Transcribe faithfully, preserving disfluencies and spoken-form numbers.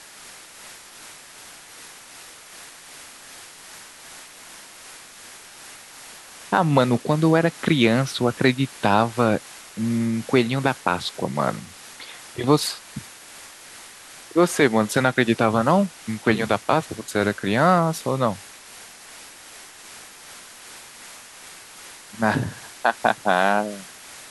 Ah, mano, quando eu era criança, eu acreditava em Coelhinho da Páscoa, mano. E você, e você, mano, você não acreditava não em Coelhinho da Páscoa quando você era criança ou não?